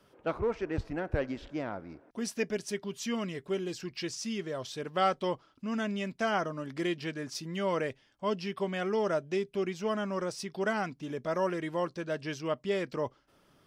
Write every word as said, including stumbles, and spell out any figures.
La croce è destinata agli schiavi. Queste persecuzioni e quelle successive, ha osservato, non annientarono il gregge del Signore. Oggi come allora, ha detto, risuonano rassicuranti le parole rivolte da Gesù a Pietro.